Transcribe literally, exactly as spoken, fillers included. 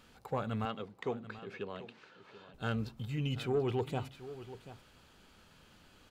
quite an amount of gunk, if you like, and you need to always look after